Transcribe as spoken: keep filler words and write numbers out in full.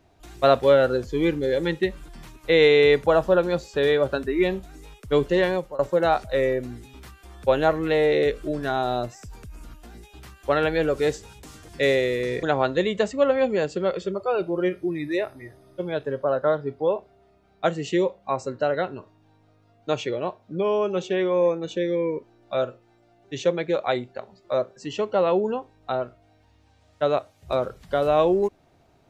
para poder subirme, obviamente. Eh, por afuera, amigos, se ve bastante bien. Me gustaría, amigos, por afuera eh, ponerle unas... Ponerle, amigos, lo que es eh, unas banderitas. Igual, amigos, mira, se me, se me acaba de ocurrir una idea. Mira, yo me voy a trepar acá a ver si puedo. A ver si llego a saltar acá. No, no llego, ¿no? No, no llego, no llego. A ver, si yo me quedo... Ahí estamos. A ver, si yo cada uno... A ver, cada... A ver, cada uno...